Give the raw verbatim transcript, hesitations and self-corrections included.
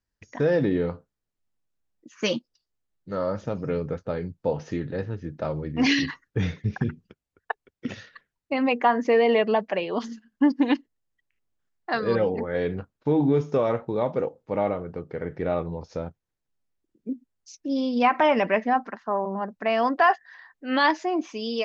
¿Serio? Sí. No, esa pregunta estaba imposible. Esa sí estaba muy difícil. Que me cansé de leer la pregunta. Ah, Pero bueno, bueno, fue un gusto haber jugado, pero por ahora me tengo que retirar a almorzar. sí, ya para la próxima, por favor, preguntas más sencillas.